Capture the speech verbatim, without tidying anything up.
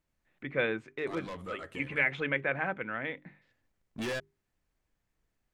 because it was like you can actually make that happen, right? Yeah.